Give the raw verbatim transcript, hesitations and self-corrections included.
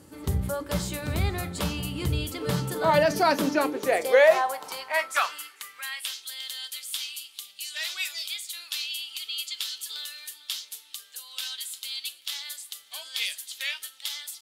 Focus your energy, you need to move to. All right, let's try some jumping jacks. Ready? And go.